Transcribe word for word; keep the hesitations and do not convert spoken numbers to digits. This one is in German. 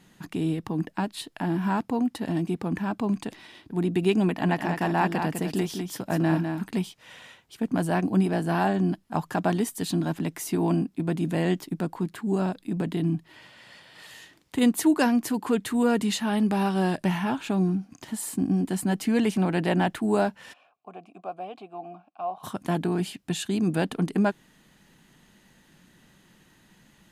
G H. G H. Wo die Begegnung mit einer Kakerlake tatsächlich zu einer wirklich, ich würde mal sagen, universalen, auch kabbalistischen Reflexion über die Welt, über Kultur, über den, den Zugang zu Kultur, die scheinbare Beherrschung des, des Natürlichen oder der Natur oder die Überwältigung auch dadurch beschrieben wird und immer